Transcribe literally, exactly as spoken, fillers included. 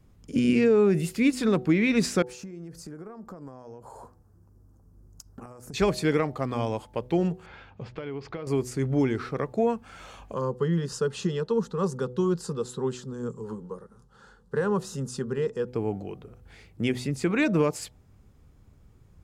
И действительно появились сообщения в телеграм-каналах. Сначала в телеграм-каналах, потом стали высказываться и более широко. Появились сообщения о том, что у нас готовятся досрочные выборы. Прямо в сентябре этого года. Не в сентябре двадцать